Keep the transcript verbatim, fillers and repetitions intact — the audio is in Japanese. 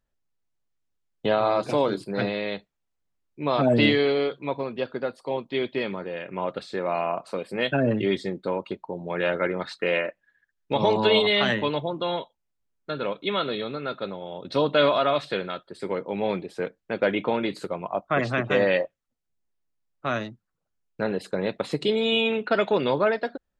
いやー、そうです難しい。はい。ね。まあ、ってはい。いう、まあ、この略奪婚っていうテーマで、まあ、私は、そうですね、はい。友人と結構盛り上がりまして、まあ、本当におー、はね、こい。の本当、なんだろう、今の世の中の状態を表してるなってすごい思うんです。なんか離婚率とかもアッはい、プしはい、はい。てて、はい。なんですかね、やっぱ責任からこう逃れたく